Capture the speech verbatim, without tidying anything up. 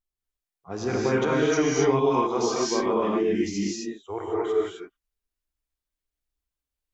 Азербайжан үчүн бул акылга сыйбаган эле бизиси зор көрсөтүү.